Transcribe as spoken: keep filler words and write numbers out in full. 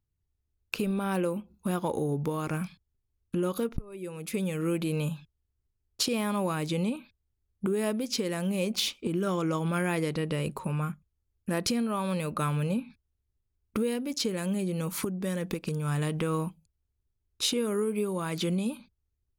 ki malo weko o bota loke pe oyumo cwinyo Rudy-ni. Ci en owaco ni, dwe abicel angec iloko lok marac adada i koma. Latin romo-ni ogamo ni, dwe abicel angec no pud bene pe kinywala do. Ci Rudy owaco ni,